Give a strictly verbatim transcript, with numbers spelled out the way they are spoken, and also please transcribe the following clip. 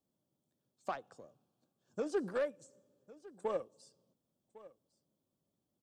Fight Club. Those are great. Those are quotes. Quotes.